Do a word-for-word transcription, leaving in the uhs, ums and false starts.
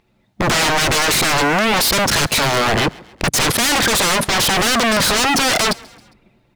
Daarmee reageren nieuwe centra creëren, die veiliger zijn voor zowel de migranten als